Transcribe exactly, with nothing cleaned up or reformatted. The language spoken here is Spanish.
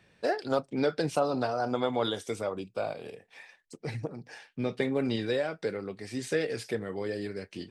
Eh, no, no he pensado nada, no me molestes ahorita. eh. No tengo ni idea, pero lo que sí sé es que me voy a ir de aquí.